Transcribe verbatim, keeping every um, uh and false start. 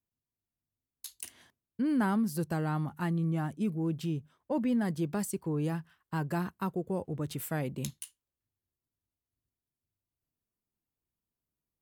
Nna m zụtara m anyịnya igwe ojii, Obinna ji basikụl ya aga akwụkwọ ụbọchị Fraịde.